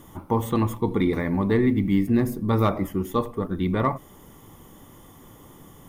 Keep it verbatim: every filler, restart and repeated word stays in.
possono scoprire modelli di business basati sul software libero